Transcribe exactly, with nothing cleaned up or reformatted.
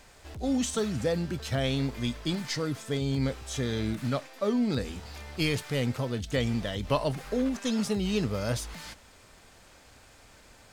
also then became the intro theme to not only E S P N College Game Day, but of all things in the universe,